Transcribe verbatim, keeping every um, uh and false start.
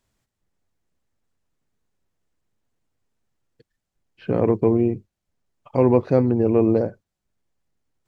شعره طويل. حاول بخمن يلا اللاعب.